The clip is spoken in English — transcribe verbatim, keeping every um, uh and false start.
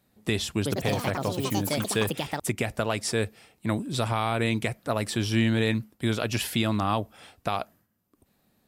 this was, was the, the perfect, perfect opportunity, opportunity to, to, get the, to get the likes of, you know, Zaha in, get the likes of Zuma in, because I just feel now that